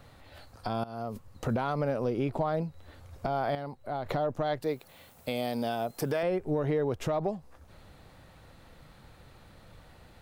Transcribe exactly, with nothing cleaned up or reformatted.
uh, predominantly equine uh, anim, uh, chiropractic, and uh, today we're here with Trouble.